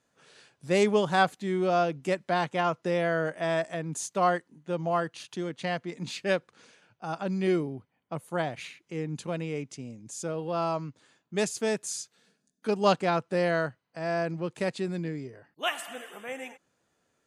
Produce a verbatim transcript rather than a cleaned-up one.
they will have to uh, get back out there and, and start the march to a championship uh, anew, afresh in twenty eighteen. So um, Misfits, good luck out there, and we'll catch you in the new year. Last minute remaining.